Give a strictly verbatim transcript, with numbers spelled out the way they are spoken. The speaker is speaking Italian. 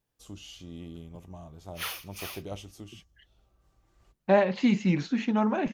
sushi normale, sai? Non so se ti piace il sushi. Eh, sì, sì, il sushi normale